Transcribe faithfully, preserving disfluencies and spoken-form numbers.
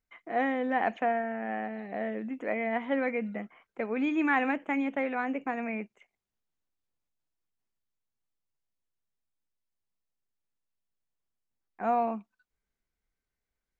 آه لا ف آه، دي تبقى حلوة جدا. طب قولي لي معلومات تانية، طيب لو عندك معلومات. اه.